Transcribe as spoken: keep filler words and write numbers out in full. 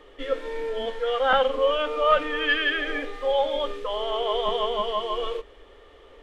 Mon cœur a reconnu son tort.